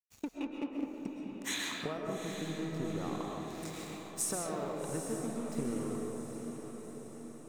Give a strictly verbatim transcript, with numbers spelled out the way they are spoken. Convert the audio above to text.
Welcome to season two, y'all. So, this is season two.